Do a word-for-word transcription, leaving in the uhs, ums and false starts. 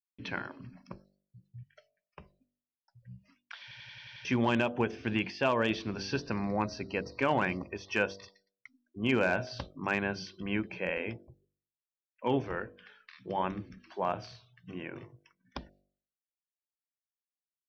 term. What you wind up with for the acceleration of the system once it gets going is just mu s minus mu k over one plus mu